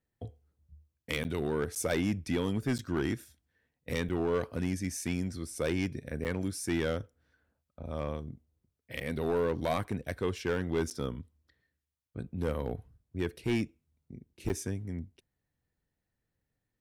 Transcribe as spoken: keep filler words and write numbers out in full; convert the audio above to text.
and or Saeed dealing with his grief, and or uneasy scenes with Saeed and Ana Lucia, um, and or Locke and Echo sharing wisdom. But no, we have Kate kissing and